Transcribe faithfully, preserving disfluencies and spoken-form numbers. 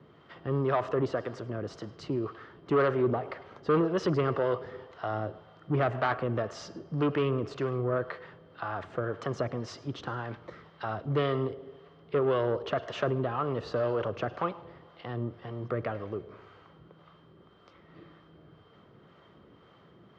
And you'll have thirty seconds of notice to, to do whatever you'd like. So in this example, uh, we have a backend that's looping, it's doing work uh, for ten seconds each time. Uh, then it will check the shutting down, and if so, it'll checkpoint and, and break out of the loop.